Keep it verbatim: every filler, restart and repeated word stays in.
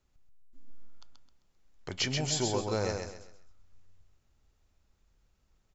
почему все лагает?